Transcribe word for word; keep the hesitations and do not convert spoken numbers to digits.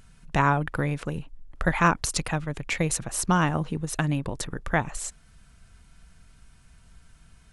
bowed gravely, perhaps to cover the trace of a smile he was unable to repress.